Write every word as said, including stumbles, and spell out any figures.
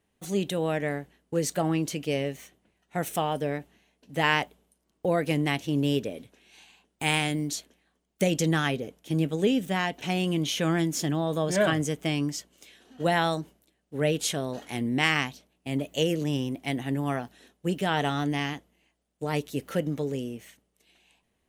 lovely daughter was going to give her father that organ that he needed. And they denied it. Can you believe that? Paying insurance and all those yeah. kinds of things. Well, Rachel and Matt and Aileen and Honora, we got on that like you couldn't believe.